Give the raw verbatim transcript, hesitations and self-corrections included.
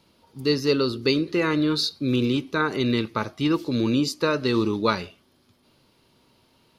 Desde los veinte años milita en el Partido Comunista de Uruguay.